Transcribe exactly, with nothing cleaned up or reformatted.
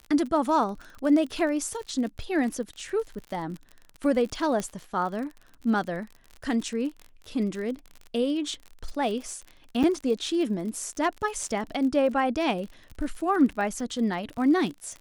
and above all, when they carry such an appearance of truth with them, for they tell us the father, mother, country, kindred, age, place, and the achievements, step by step and day by day, performed by such a knight or knights,